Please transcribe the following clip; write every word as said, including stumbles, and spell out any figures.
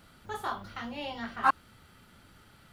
ก็สองครั้งเองอะค่ะ